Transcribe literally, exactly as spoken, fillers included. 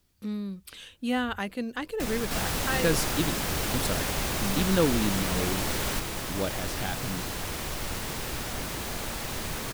Mm. Yeah, I can I can agree with that. I Because even, I'm sorry, even though we know what has happened